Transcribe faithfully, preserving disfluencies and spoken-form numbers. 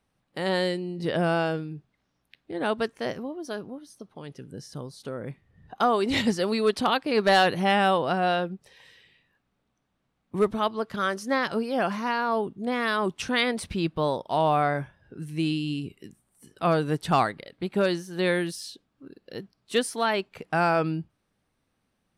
And, um, you know, but the, what was I, what was the point of this whole story? Oh, yes. And we were talking about how, um, Republicans now, you know, how now trans people are the, are the target, because there's just like, um,